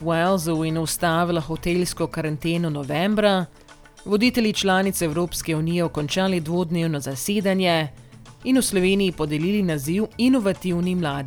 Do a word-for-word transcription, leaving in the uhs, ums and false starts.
Walesu in ustavila hotelsko karanteno novembra, voditelji članic Evropske unije končali dvodnevno zasedanje in v Sloveniji podelili naziv Inovativni mladi